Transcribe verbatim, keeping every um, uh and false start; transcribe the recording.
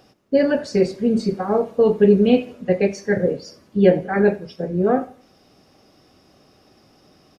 Té l'accés principal pel primer d'aquests carrers i entrada posterior.